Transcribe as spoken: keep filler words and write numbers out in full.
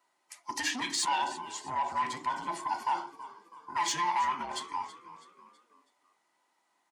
Additional expenses were operated by the Luftwaffe, Russian Aeronautics.